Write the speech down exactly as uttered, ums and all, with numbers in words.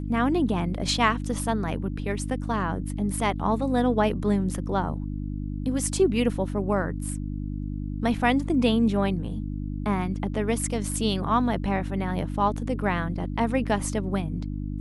Now and again, a shaft of sunlight would pierce the clouds and set all the little white blooms aglow. It was too beautiful for words. My friend the Dane joined me, and, at the risk of seeing all my paraphernalia fall to the ground at every gust of wind,